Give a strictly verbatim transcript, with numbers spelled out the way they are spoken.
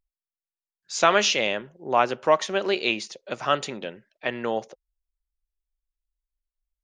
Somersham lies approximately east of Huntingdon and north